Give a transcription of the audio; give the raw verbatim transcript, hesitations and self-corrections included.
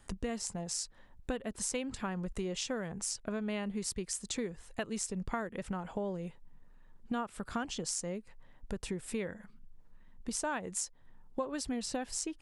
the business, but at the same time with the assurance of a man who speaks the truth, at least in part, if not wholly, not for conscience sake, but through fear. Besides, what was Morcerf seeking?